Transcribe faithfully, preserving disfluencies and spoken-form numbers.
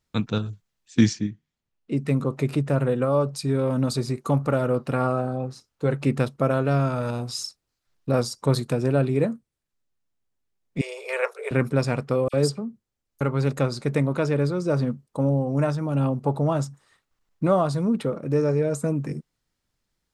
contado. Sí, sí. Y tengo que quitarle el óxido, no sé si comprar otras tuerquitas para las, las cositas de la lira y, y re- y reemplazar todo eso. Pero pues el caso es que tengo que hacer eso desde hace como una semana, un poco más. No, hace mucho, desde hace bastante.